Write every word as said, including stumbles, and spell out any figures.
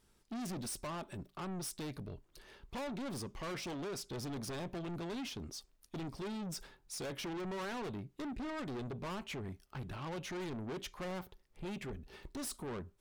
easy to spot, and unmistakable. Paul gives a partial list as an example in Galatians. It includes sexual immorality, impurity and debauchery, idolatry and witchcraft, hatred, discord,